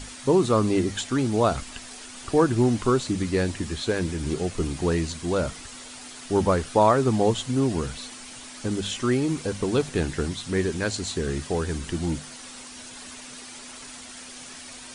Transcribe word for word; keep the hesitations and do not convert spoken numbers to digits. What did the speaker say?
those on the extreme left, toward whom Percy began to descend in the open glazed lift, were by far the most numerous, and the stream at the lift entrance made it necessary for him to move